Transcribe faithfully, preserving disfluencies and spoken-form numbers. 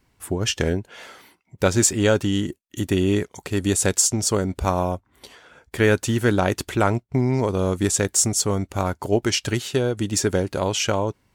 vorstellen. Das ist eher die Idee, okay, wir setzen so ein paar kreative Leitplanken oder wir setzen so ein paar grobe Striche, wie diese Welt ausschaut.